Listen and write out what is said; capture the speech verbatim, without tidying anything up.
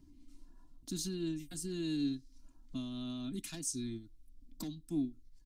就是但是呃一开始公布